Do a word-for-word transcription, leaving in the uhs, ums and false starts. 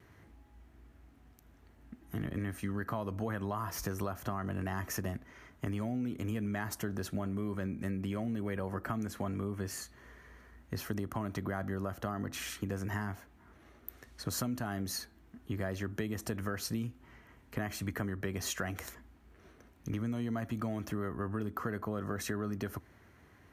And, and if you recall, the boy had lost his left arm in an accident, and the only and he had mastered this one move, and, and the only way to overcome this one move is is for the opponent to grab your left arm, which he doesn't have. So sometimes, you guys, your biggest adversity can actually become your biggest strength. And even though you might be going through a, a really critical adversity, a really difficult